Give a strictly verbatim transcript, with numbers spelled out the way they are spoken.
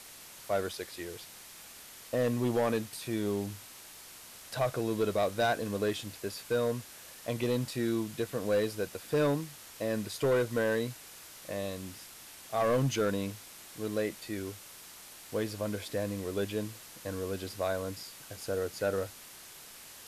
five or six years. And we wanted to talk a little bit about that in relation to this film, and get into different ways that the film and the story of Mary and our own journey relate to ways of understanding religion and religious violence, et cetera, et cetera.